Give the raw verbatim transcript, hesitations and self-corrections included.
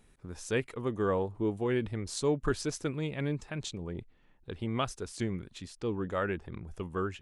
for the sake of a girl who avoided him so persistently and intentionally that he must assume that she still regarded him with aversion.